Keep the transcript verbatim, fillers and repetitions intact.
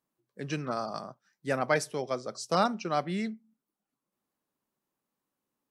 να, για να πάει στο Καζακστάν και να πει